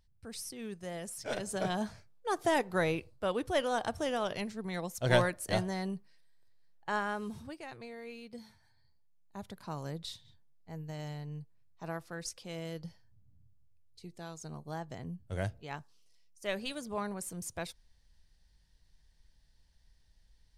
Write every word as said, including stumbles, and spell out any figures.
pursue this because uh, not that great. But we played a lot. I played a lot of intramural sports, okay. yeah. and then um, we got married after college, and then had our first kid two thousand eleven. Okay. Yeah. So he was born with some special